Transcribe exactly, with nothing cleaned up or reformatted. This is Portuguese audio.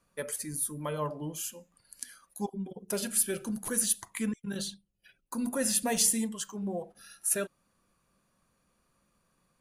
é preciso maior luxo, como, estás a perceber, como coisas pequeninas, como coisas mais simples, como, sei